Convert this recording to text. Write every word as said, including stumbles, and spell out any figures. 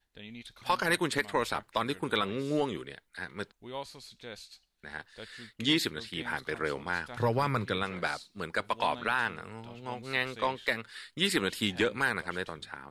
เพราะการให้คุณเช็คโทรศัพท์ตอนที่คุณกำลังง่วงอยู่เนี่ยนะเมื่อนะฮะยี่สิบนาทีผ่านไปเร็วมากเพราะว่ามันกำลังแบบเหมือนกับประกอบร่างงองแงงกองแกงยี่สิบนาทีเยอะมากนะครับในตอนเช้า